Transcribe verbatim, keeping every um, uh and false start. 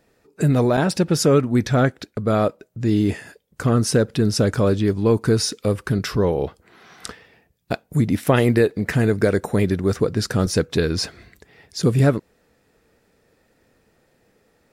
In the last episode, we talked about the concept in psychology of locus of control. Uh, we defined it and kind of got acquainted with what this concept is. So if you haven't